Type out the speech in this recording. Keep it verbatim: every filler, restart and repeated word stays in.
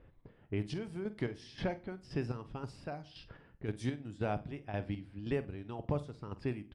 Et Dieu veut que chacun de ses enfants sache que Dieu nous a appelés à vivre libres et non pas se sentir